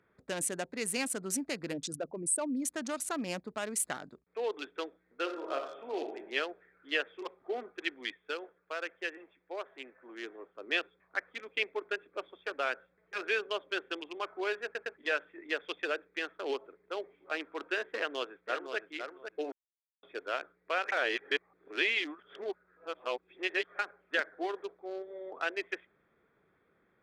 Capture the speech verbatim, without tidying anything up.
A importância da presença dos integrantes da Comissão Mista de Orçamento para o Estado. Todos estão dando a sua opinião e a sua contribuição para que a gente possa incluir no orçamento aquilo que é importante para a sociedade. Às vezes nós pensamos uma coisa e a, e a sociedade pensa outra. Então, a importância é nós estarmos aqui, ouvindo a sociedade, para de acordo com a necessidade.